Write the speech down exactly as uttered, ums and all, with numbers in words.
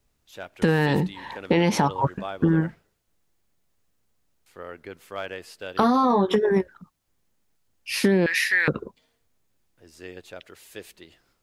对，有点小口水。嗯，哦，我知道那个是是